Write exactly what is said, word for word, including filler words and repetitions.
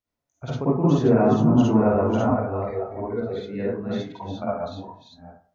Es pot considerar una mesura d'ús amagat de la figura de l'espia d'una circumferència.